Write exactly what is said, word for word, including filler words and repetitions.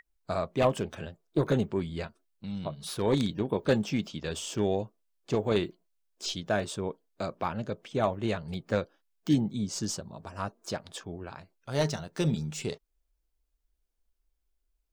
呃标准可能又跟你不一样，嗯、哦，所以如果更具体的说，就会期待说，呃，把那个漂亮，你的定义是什么，把它讲出来，而且讲得更明确。